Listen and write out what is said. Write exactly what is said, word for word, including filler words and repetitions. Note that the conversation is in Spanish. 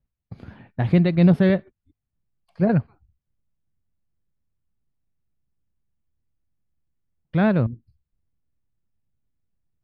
La gente que no se ve, claro, claro,